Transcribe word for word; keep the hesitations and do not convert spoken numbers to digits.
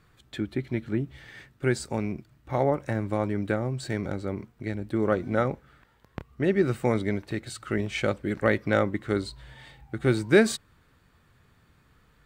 to technically press on power and volume down, same as I'm gonna do right now. Maybe the phone's gonna take a screenshot right now because because this